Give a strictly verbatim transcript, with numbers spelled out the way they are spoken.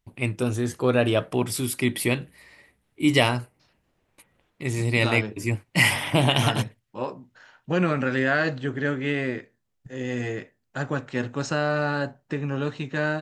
Entonces cobraría por suscripción y ya, ese sería el Dale, negocio. dale. Oh, bueno, en realidad yo creo que eh, a cualquier cosa tecnológica